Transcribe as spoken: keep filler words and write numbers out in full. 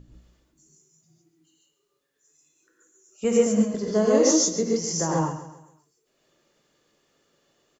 Если не передаешь, тебе пизда.